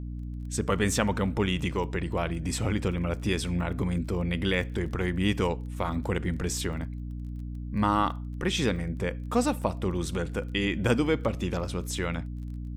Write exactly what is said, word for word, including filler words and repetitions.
Se poi pensiamo che è un politico, per i quali di solito le malattie sono un argomento negletto e proibito, fa ancora più impressione. Ma, precisamente, cosa ha fatto Roosevelt e da dove è partita la sua azione?